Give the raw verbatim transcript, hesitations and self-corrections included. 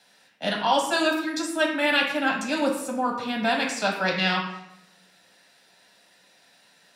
And also, if you're just like, man, I cannot deal with some more pandemic stuff right now,